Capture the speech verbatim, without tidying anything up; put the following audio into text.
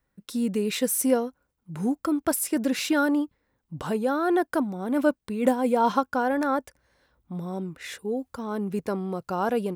टर्कीदेशस्य भूकम्पस्य दृश्यानि भयानकमानवपीडायाः कारणात् मां शोकान्वितं अकारयन्।